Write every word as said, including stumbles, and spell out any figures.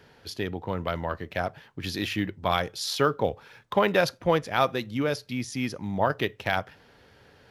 stablecoin by market cap, which is issued by Circle. CoinDesk points out that U S D C's market cap